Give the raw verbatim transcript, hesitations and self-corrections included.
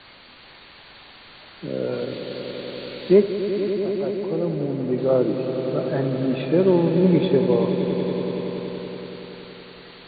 یک تفکر موندگاری و اندیشه رو نمیشه با